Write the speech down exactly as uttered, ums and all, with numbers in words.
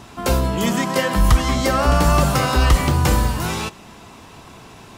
Music can free your